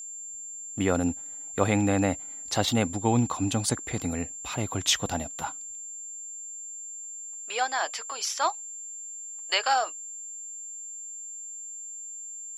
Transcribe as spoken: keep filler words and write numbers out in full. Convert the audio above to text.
미연은 여행 내내 자신의 무거운 검정색 패딩을 팔에 걸치고 다녔다. 미연아, 듣고 있어? 내가...